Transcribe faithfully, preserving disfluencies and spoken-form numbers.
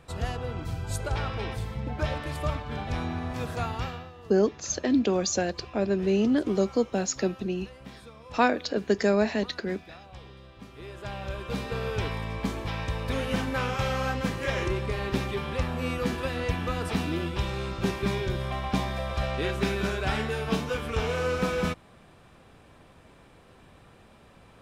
Wilts and Dorset are the main local bus company, part of the Go Ahead Group.